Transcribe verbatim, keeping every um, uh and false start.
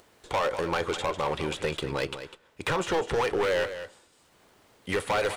part, and Mike was talking about when he was thinking, like, it comes to a point where your fight or